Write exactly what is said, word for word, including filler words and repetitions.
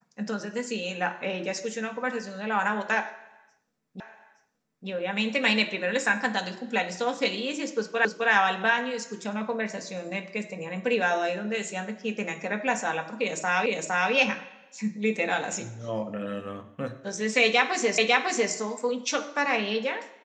Entonces deciden, la, ella escucha una conversación donde la van a votar. Y obviamente, imagínate, primero le estaban cantando el cumpleaños todos felices y después por, por allá va al baño y escucha una conversación de, que tenían en privado ahí donde decían de que tenían que reemplazarla porque ya estaba, ya estaba vieja. Literal, así. No, no, no, no. Entonces ella, pues, ella, pues esto fue un shock para ella